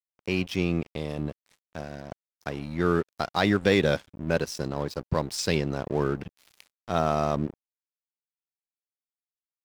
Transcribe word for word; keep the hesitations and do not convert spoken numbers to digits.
aging and uh, Ayur- Ayurveda medicine. I always have problems saying that word. Um,